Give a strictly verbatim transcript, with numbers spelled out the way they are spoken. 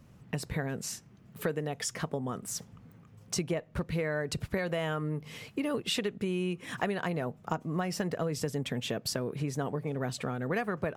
as parents for the next couple months to get prepared, to prepare them? You know, should it be, I mean, I know uh, my son always does internships, so he's not working in a restaurant or whatever, but